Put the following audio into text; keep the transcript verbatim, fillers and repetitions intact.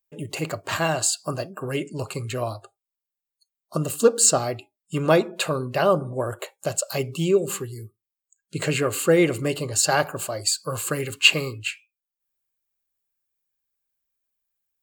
you take a pass on that great-looking job. On the flip side, you might turn down work that's ideal for you because you're afraid of making a sacrifice or afraid of change.